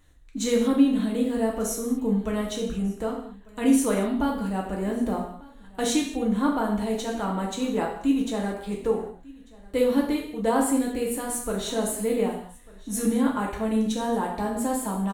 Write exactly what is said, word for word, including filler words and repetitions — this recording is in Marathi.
जेव्हा मी न्हाणीघरापासून कुंपणाची भिंत आणि स्वयंपाकघरापर्यंत अशी पुन्हा बांधायच्या कामाची व्याप्ती विचारात घेतो, तेव्हा ते उदासीनतेचा स्पर्श असलेल्या जुन्या आठवणींच्या लाटांचा सामना